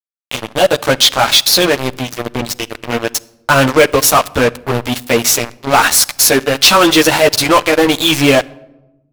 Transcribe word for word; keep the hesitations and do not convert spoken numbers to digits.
in another crunch clash, so many of these in the Bundesliga at the moment, and Red Bull Salzburg will be facing Lask. So the challenges ahead do not get any easier